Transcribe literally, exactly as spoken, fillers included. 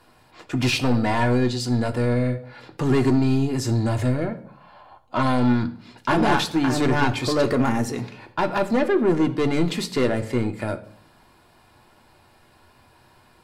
Traditional marriage is another. Polygamy is another. Um, I'm, I'm not, actually I'm sort of interested. Polygamizing. I've, I've never really been interested, I think. Uh,